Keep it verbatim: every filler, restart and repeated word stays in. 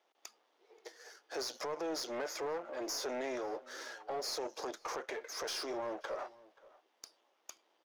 His brothers Mithra and Sunil also played cricket for Sri Lanka.